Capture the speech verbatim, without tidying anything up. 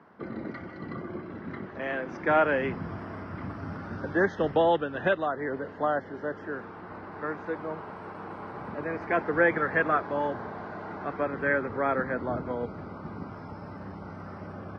And it's got a additional bulb in the headlight here that flashes. That's your turn signal. And then it's got the regular headlight bulb up under there, the brighter headlight bulb.